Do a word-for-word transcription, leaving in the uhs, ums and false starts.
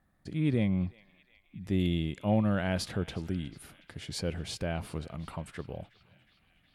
eating, the owner asked her to leave because she said her staff was uncomfortable.